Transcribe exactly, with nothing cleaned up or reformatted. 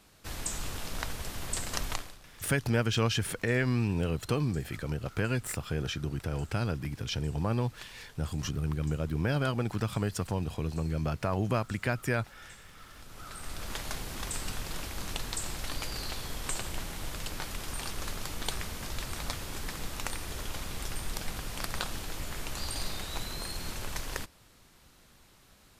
פט מאה ושלוש אף אם, ערב טוב, בהפיקה מירה פרץ, אחראי לשידור איתי אורטל, על דיגיטל שני רומנו. אנחנו משודרים גם ברדיו מאה וארבע נקודה חמש צפון, בכל הזמן גם באתר ובאפליקציה.